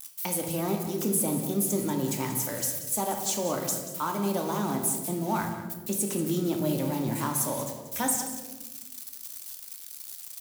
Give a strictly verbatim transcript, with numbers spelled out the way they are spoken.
As a parent, you can send instant money transfers, set up chores, automate allowance, and more. It's a convenient way to run your household. Custom